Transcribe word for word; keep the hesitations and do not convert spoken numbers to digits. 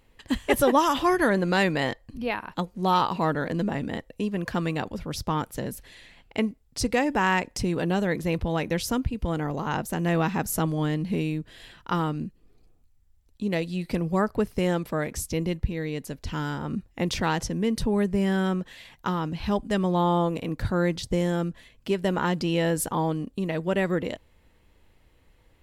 It's a lot harder in the moment. Yeah. A lot harder in the moment, even coming up with responses. And to go back to another example, like there's some people in our lives. I know I have someone who, um, you know, you can work with them for extended periods of time and try to mentor them, um, help them along, encourage them, give them ideas on, you know, whatever it is.